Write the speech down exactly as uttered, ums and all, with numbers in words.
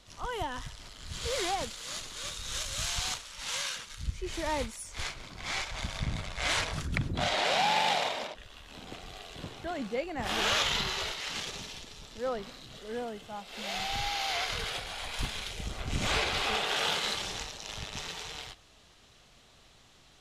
Oh yeah, she shreds. She shreds. Really digging at her. Really, really soft man.